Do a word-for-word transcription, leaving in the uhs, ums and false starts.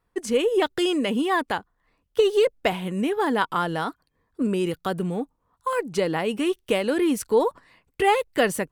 مجھے یقین نہیں آتا کہ یہ پہننے والا آلہ میرے قدموں اور جلائی گئی کیلوریز کو ٹریک کر سکتا ہے۔